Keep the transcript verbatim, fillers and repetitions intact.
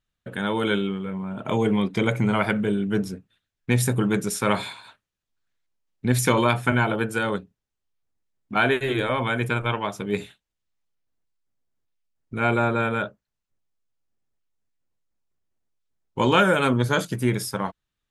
كان اول ال... اول ما قلت لك ان انا بحب البيتزا. نفسي اكل بيتزا الصراحه. نفسي والله هفاني على بيتزا قوي. بقالي اه بقالي تلاتة اربعة اسابيع. لا لا لا لا. والله انا ما بسمعش كتير الصراحه.